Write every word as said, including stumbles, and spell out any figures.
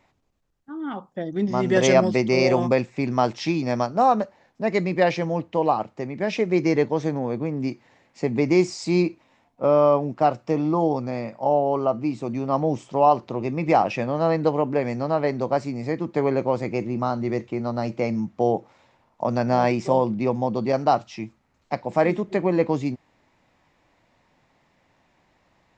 Ah, ok, quindi Ma ti andrei piace a vedere un molto. bel film al cinema. No, a me- non è che mi piace molto l'arte, mi piace vedere cose nuove. Quindi, se vedessi eh, un cartellone o l'avviso di una mostra o altro che mi piace, non avendo problemi, non avendo casini, sai, tutte quelle cose che rimandi perché non hai tempo o non hai Certo. soldi o modo di andarci. Ecco, Sì, farei tutte sì. quelle cosine.